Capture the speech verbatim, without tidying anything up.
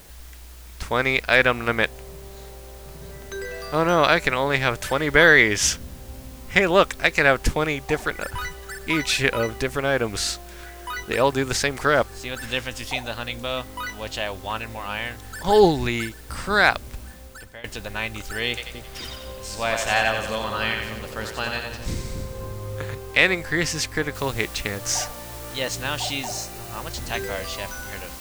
twenty item limit. Oh no, I can only have twenty berries. Hey look, I can have twenty different, each of different items. They all do the same crap. See what the difference between the hunting bow, which I wanted more iron? Holy crap. Compared to the ninety-three. This is why I said I was low on iron from the first planet. And increases critical hit chance. Yes, now she's... How much attack power does she have compared to